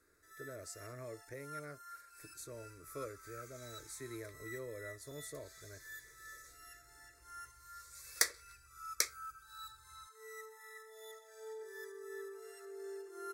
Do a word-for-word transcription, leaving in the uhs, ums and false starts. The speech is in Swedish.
att lösa. Han har pengarna som företrädarna Syrén och Göransson saknar.